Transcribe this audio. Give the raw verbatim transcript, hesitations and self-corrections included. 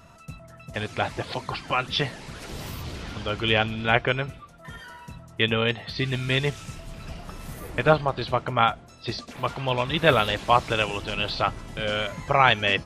Ja nyt lähtee Focus Punchi. On toi kyllä jännän näköinen. Ja noin, sinne meni. Ja tässä mä otis vaikka mä, siis vaikka mulla on itelläni Battle Revolutionissa öö, Primate